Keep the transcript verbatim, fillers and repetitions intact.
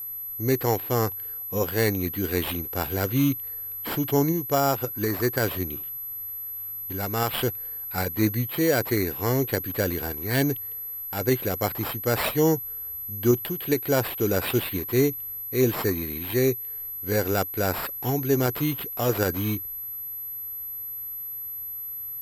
met enfin au règne du régime Pahlavi, soutenu par les États-Unis. La marche a débuté à Téhéran, capitale iranienne, avec la participation de toutes les classes de la société et elle s'est dirigée vers la place emblématique Azadi.